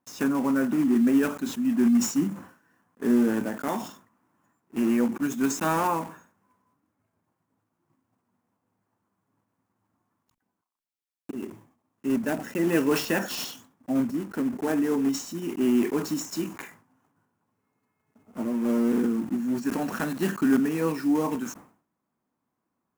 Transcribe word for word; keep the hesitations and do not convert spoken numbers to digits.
Cristiano Ronaldo, il est meilleur que celui de Messi. Euh, D'accord. Et en plus de ça, et, et d'après les recherches, on dit comme quoi Léo Messi est autistique. Alors, euh, vous êtes en train de dire que le meilleur joueur de foot